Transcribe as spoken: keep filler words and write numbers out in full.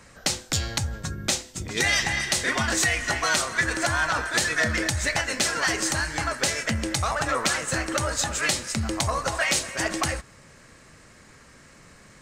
Yeah, we wanna shake the world with the turn of pretty baby. Check out the new lights, stand with my baby. Open your eyes and close your dreams. Hold the faith, back five.